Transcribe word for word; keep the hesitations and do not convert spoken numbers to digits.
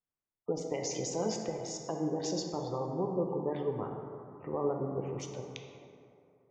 L'espècie s'ha estès a diverses parts del món del comerç romà, probablement de fusta.